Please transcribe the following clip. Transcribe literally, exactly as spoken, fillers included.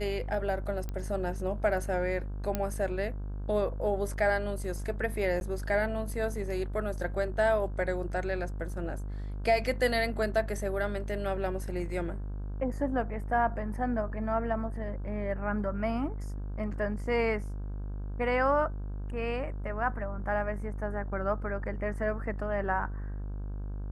de hablar con las personas, ¿no? Para saber cómo hacerle o, o buscar anuncios. ¿Qué prefieres? ¿Buscar anuncios y seguir por nuestra cuenta o preguntarle a las personas? Que hay que tener en cuenta que seguramente no hablamos el idioma. Eso es lo que estaba pensando, que no hablamos eh, randomés. Entonces, creo que te voy a preguntar a ver si estás de acuerdo, pero que el tercer objeto de la